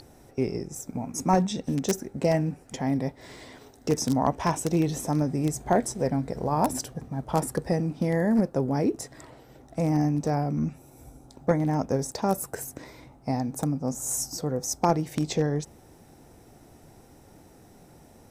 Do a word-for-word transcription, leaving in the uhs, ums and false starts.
is won't smudge, and just again trying to give some more opacity to some of these parts so they don't get lost with my Posca pen here with the white, and um, bringing out those tusks and some of those sort of spotty features.